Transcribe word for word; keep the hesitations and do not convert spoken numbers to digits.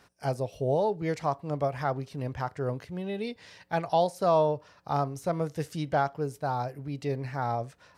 as a whole. We are talking about how we can impact our own community. And also um, some of the feedback was that we didn't have